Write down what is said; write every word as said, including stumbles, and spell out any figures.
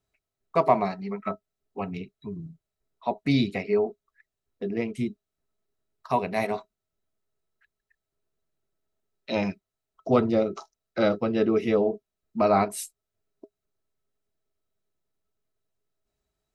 ก็ประมาณนี้มันครับวันนี้อืมฮอปปี้กับเฮลเป็นเรื่องที่เข้ากันได้เนาะเออควรจะเออควรจะดูเฮลบาลานซ์